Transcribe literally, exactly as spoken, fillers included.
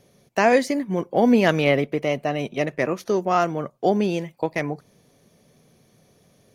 täysin mun omia mielipiteitäni ja ne perustuu vaan mun omiin kokemuksiin.